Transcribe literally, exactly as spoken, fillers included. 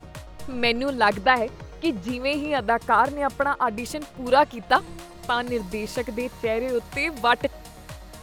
ਮੈਨੂੰ ਲੱਗਦਾ ਹੈ ਕੀ ਜਿਵੇਂ ਹੀ ਅਦਾਕਾਰ ਨੇ ਆਪਣਾ ਆਡੀਸ਼ਨ ਪੂਰਾ ਕੀਤਾ ਤਾਂ ਨਿਰਦੇਸ਼ਕ ਦੇ ਚਿਹਰੇ ਉੱਤੇ ਵੱਟ